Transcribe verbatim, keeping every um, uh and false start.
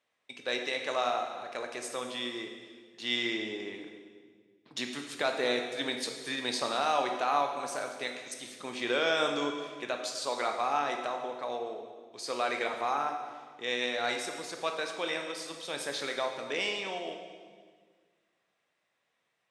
E que daí tem aquela, aquela questão de, de, de ficar até tridimensional e tal, começar, tem aqueles que ficam girando, que dá para você só gravar e tal, colocar o, o celular e gravar. É, aí você pode estar escolhendo essas opções. Você acha legal também ou...